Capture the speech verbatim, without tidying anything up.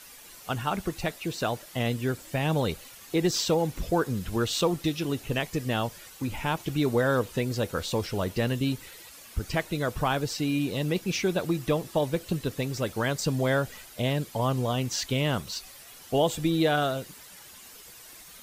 on how to protect yourself and your family. It is so important. We're so digitally connected now. We have to be aware of things like our social identity, protecting our privacy, and making sure that we don't fall victim to things like ransomware and online scams. We'll also be uh,